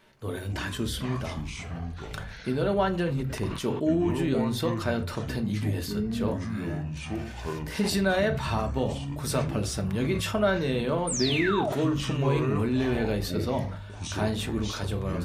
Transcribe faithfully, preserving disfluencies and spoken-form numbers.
노래는 다 좋습니다. 이 노래 완전 히트했죠. 오 주 연속 가요 톱텐 일 위 했었죠. 태진아의 바보 구사팔삼. 여기 천안이에요. 내일 골프 모임 원래회가 있어서 간식으로 가져가는